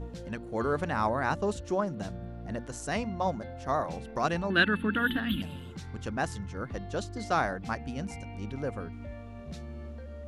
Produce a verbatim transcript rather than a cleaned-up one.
In a quarter of an hour, Athos joined them, and at the same moment Charles brought in a letter for D'Artagnan, which a messenger had just desired might be instantly delivered.